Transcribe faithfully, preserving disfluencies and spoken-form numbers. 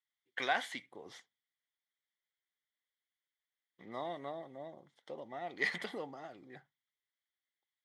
clásicos. No, no, no, todo mal, ya, todo mal, ya.